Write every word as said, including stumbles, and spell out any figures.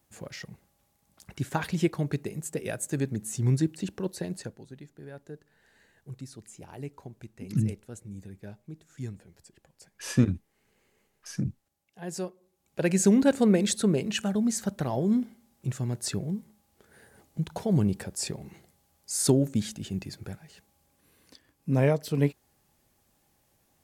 Forschung. Die fachliche Kompetenz der Ärzte wird mit siebenundsiebzig Prozent sehr positiv bewertet und die soziale Kompetenz mhm. etwas niedriger mit vierundfünfzig Prozent. Sim. Sim. Also bei der Gesundheit von Mensch zu Mensch, warum ist Vertrauen, Information und Kommunikation so wichtig in diesem Bereich? Naja, zunächst